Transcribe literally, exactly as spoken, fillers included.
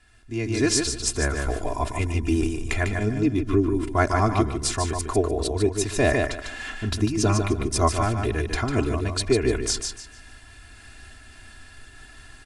The existence, therefore, of any being can only be proved by arguments from its cause or its effect, and these arguments are founded entirely on experience.